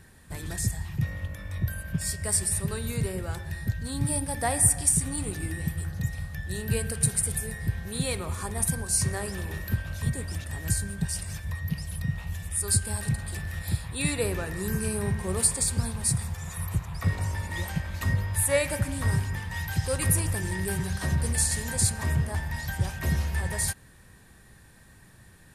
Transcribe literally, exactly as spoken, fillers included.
なりました。しかしその幽霊は人間が大好きすぎるゆえに、人間と直接見えも話せもしないのをひどく悲しみました。そしてある時、幽霊は人間を殺してしまいました。いや、正確には取り付いた人間が勝手に死んでしまったが正しい。